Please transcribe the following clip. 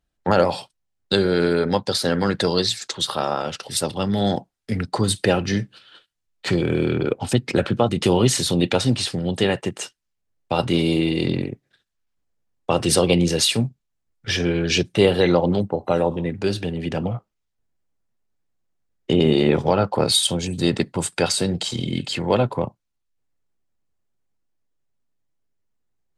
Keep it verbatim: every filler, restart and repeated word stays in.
Alors, euh, moi personnellement, le terrorisme, je trouve ça, je trouve ça vraiment une cause perdue. Que, en fait, la plupart des terroristes, ce sont des personnes qui se font monter la tête par des, par des organisations. Je, je tairai leur nom pour pas leur donner le buzz, bien évidemment. Et voilà quoi, ce sont juste des, des pauvres personnes qui, qui voilà quoi.